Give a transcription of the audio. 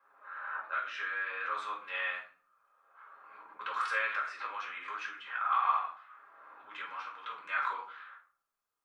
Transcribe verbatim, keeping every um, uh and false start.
Takže rozhodne, kto chce, tak si to môže vypočuť a bude možno potom nejako